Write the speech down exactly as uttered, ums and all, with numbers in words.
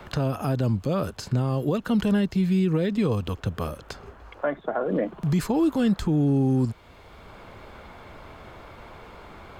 Doctor Adam Burt. Now, welcome to N I T V Radio, Doctor Burt. Thanks for having me. Before we go into